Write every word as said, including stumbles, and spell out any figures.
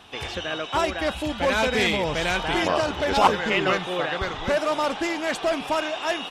Es una locura. ¡Ay, qué fútbol penalti, tenemos! Penalti. Quita el penalti. ¡Qué locura! Pedro Martín, esto en